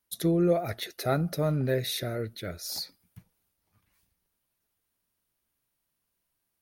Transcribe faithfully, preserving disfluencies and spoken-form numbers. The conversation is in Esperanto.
Postulo aĉetanton ne ŝarĝas.